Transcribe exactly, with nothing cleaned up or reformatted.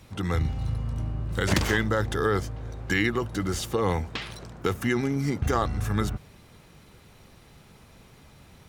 As he came back to Earth, Day looked at his foe. The feeling he'd gotten from his